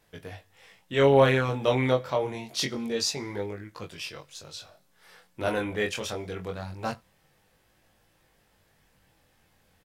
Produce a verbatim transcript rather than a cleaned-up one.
그때 여호와여 넉넉하오니 지금 내 생명을 거두시옵소서. 나는 내 조상들보다 낫